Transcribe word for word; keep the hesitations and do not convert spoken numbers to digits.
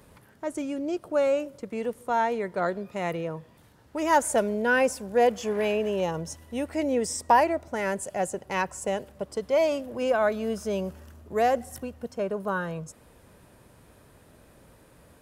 as a unique way to beautify your garden patio. We have some nice red geraniums. You can use spider plants as an accent, but today we are using red sweet potato vines.